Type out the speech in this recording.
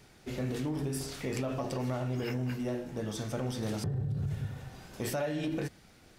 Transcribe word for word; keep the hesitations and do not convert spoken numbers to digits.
Virgen de Lourdes, que es la patrona a nivel mundial de los enfermos y de las... Estar ahí